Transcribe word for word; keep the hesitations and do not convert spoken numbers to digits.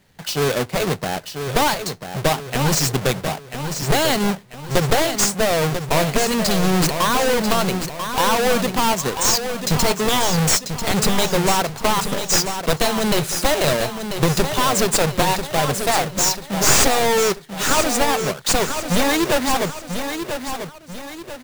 actually okay with that. But, but, and this is the big but, then the banks, though, are getting to use our money, our deposits, to take loans and to make a lot of profits. But then when they fail, the deposits are backed by the feds. So how does that work? So you either have a, you either have a, you either